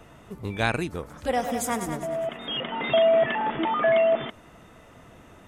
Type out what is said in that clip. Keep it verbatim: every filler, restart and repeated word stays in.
Garrido. Procesando.